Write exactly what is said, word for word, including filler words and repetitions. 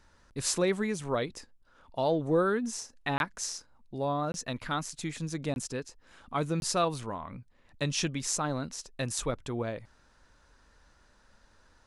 If slavery is right, all words, acts, laws, and constitutions against it are themselves wrong and should be silenced and swept away.